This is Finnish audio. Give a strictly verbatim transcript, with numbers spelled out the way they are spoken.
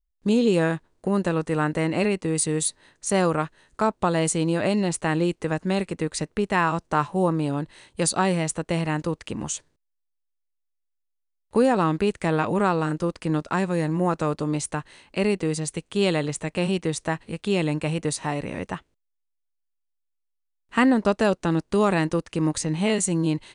Miljöö, kuuntelutilanteen erityisyys, seura, kappaleisiin jo ennestään liittyvät merkitykset pitää ottaa huomioon, jos aiheesta tehdään tutkimus. Kujala on pitkällä urallaan tutkinut aivojen muotoutumista, erityisesti kielellistä kehitystä ja kielen kehityshäiriöitä. Hän on toteuttanut tuoreen tutkimuksen Helsingin